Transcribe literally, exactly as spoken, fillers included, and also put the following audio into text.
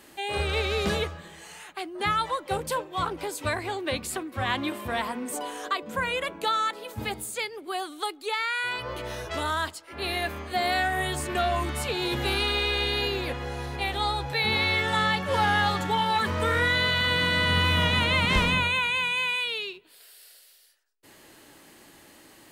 And now we'll go to Wonka's where he'll make some brand new friends. I pray to God he fits in with the gang. But if there is no T V, it'll be like World War Three.